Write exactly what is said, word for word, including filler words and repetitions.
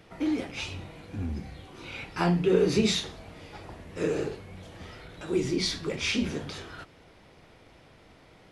energy. Mm. And uh, this, uh, with this we achieved